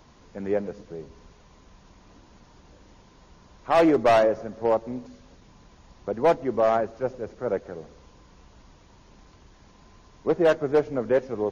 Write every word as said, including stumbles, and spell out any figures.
in the industry. How you buy is important, but what you buy is just as critical. With the acquisition of digital